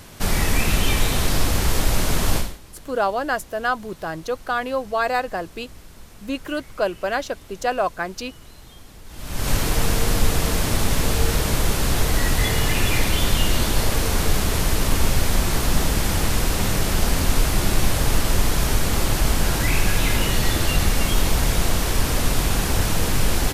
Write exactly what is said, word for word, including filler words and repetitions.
पुरावो नासतना भुतांच्यो काणयो वाऱ्यार घालपी विकृत कल्पनाशक्तीच्या लोकांची